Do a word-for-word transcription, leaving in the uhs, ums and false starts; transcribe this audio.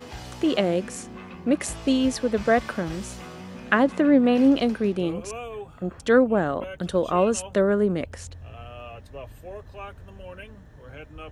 the eggs, mix these with the breadcrumbs, add the remaining ingredients, and stir well until all is thoroughly mixed. Uh, it's about four o'clock in the morning. We're heading up